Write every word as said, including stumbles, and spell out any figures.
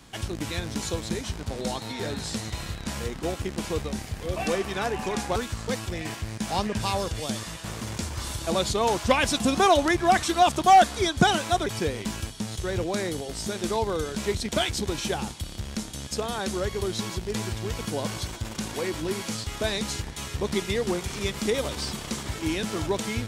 The Gannon Association in Milwaukee as a goalkeeper for the Old Wave United coach very quickly on the power play. L S O drives it to the middle, redirection off the mark. Ian Bennett, another take. Straight away, we'll send it over. J C Banks with a shot. Time, regular season meeting between the clubs. Wave leads Banks, looking near wing, Ian Kalis. Ian, the rookie,